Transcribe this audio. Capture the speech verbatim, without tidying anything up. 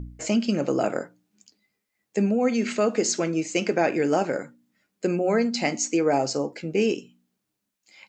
thinking of a lover. The more you focus when you think about your lover, the more intense the arousal can be.